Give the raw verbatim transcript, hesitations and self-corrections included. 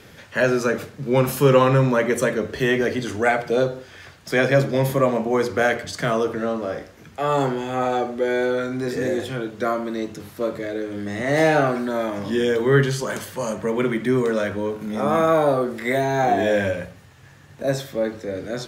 has his like one foot on him, like it's like a pig, like he just wrapped up. So he has, he has one foot on my boy's back, just kind of looking around like, I'm hot, bro. And this yeah. nigga trying to dominate the fuck out of him. Hell no. Yeah, we were just like, fuck, bro. What do we do? We're like, well, you know. Oh god. Yeah. That's fucked up. That's